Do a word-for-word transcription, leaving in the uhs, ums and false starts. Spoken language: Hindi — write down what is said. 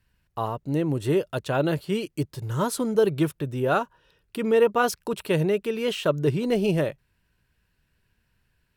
आपने मुझे अचानक ही इतना सुंदर गिफ़्ट दिया कि मेरे पास कुछ कहने के लिए शब्द ही नहीं हैं।